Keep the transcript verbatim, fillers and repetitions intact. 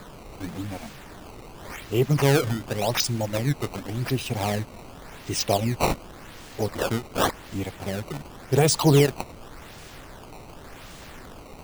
erinnern. Ebenso hinterlassen Momente von Unsicherheit, Distanz oder ihre Prägung. Der Escouade